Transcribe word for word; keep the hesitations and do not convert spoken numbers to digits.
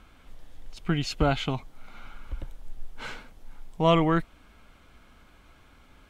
It's pretty special. A lot of work.